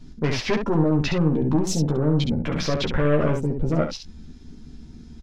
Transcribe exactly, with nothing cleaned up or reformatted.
They strictly maintained a decent arrangement of such apparel as they possessed.